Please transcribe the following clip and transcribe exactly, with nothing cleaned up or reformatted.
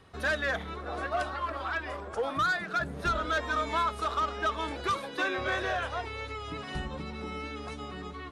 تلح وما يغدر مدر ما صخر دغم قفت الملح.